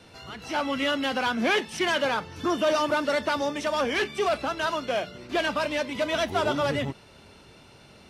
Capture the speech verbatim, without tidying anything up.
من جوونی هم ندارم، هیچی ندارم. روزای عمرم داره تموم میشه و هیچی واسم نمونده. یه نفر میاد میگه میخوای سابقه بدیم.